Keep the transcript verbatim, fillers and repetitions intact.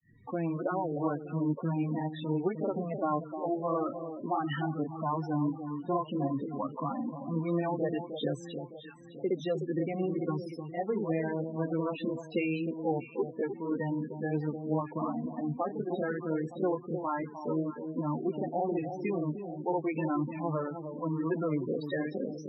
Green, our working green, actually, we're talking about over one hundred thousand documented war crimes. And we know that it's just, it's just the beginning, because everywhere where the Russians stay or put their food in, there's a war crime. And part of the territory is still occupied, so, you know, we can only assume what we're going to uncover when we liberate those territories.